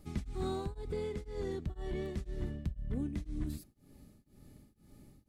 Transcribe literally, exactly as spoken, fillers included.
ආදර බර උණුස්